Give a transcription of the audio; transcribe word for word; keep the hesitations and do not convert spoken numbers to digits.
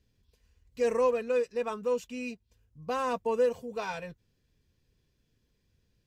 que Robert Lewandowski va a poder jugar el